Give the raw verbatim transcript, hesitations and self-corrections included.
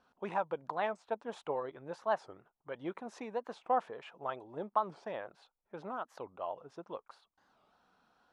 We have but glanced at their story in this lesson, but you can see that the starfish lying limp on the sands is not so dull as it looks.